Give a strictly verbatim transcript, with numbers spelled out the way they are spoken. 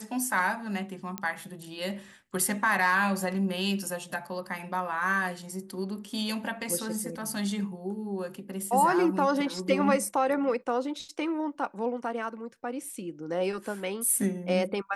responsável, né? Teve uma parte do dia por separar os alimentos, ajudar a colocar embalagens e tudo que iam para pessoas Poxa, em que legal. situações de rua, que Olha, precisavam então e a gente tem uma tudo. história muito. Então a gente tem um volunta- voluntariado muito parecido, né? Eu também eh, Sim. tenho